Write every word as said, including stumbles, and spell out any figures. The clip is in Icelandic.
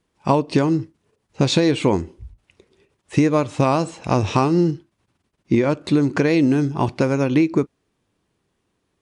átján, það segir svo: Því var það að hann í öllum greinum átti að verða líkur